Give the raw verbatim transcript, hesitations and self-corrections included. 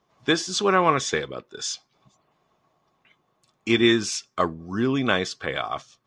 this is what I want to say about this. It is a really nice payoff.